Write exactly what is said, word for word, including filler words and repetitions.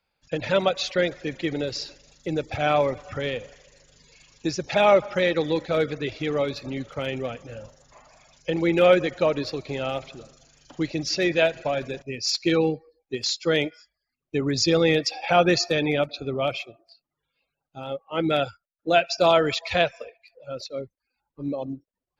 and how much strength they've given us in the power of prayer. There's the power of prayer to look over the heroes in Ukraine right now. And we know that God is looking after them. We can see that by the, their skill, their strength, their resilience, how they're standing up to the Russians. Uh, I'm a lapsed Irish Catholic, uh, so I'm, I'm